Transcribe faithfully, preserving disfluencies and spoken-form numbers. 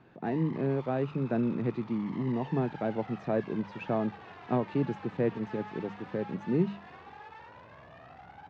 einreichen. Dann hätte die E U nochmal drei Wochen Zeit, um zu schauen, ah, okay, das gefällt uns jetzt oder das gefällt uns nicht.